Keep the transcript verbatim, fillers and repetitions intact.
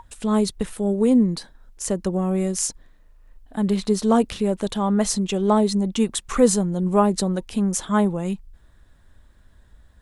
flies before wind, said the warriors, and it is likelier that our messenger lies in the Duke's prison than rides on the King's highway.